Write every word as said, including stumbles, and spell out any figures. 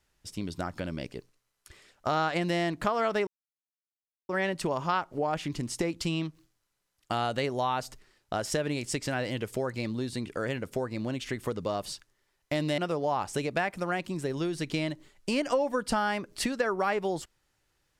This team is not going to make it. Uh, and then Colorado, they ran into a hot Washington State team. Uh, they lost uh, seventy-eight sixty-nine. They ended a four-game losing or ended a four-game winning streak for the Buffs. And then another loss. They get back in the rankings. They lose again in overtime to their rivals.